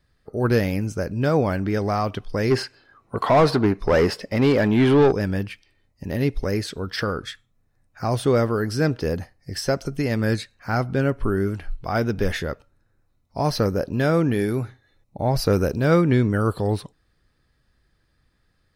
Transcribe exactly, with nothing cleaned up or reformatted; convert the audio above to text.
ordains that no one be allowed to place or cause to be placed any unusual image in any place or church, howsoever exempted, except that the image have been approved by the bishop. Also that no new, also that no new miracles